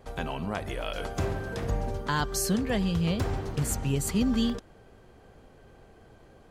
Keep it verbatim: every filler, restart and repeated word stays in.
and on radio. आप सुन रहे हैं एस बी एस हिंदी